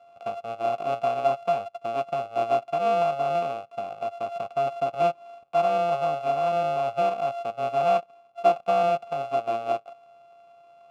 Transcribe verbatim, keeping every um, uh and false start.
برای مهاجران ماهر است می‌زند. گفتن تجربه‌ای